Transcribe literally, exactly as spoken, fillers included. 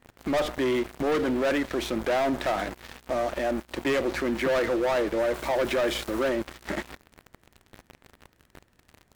must be more than ready for some downtime uh, and to be able to enjoy Hawaii, though I apologize for the rain.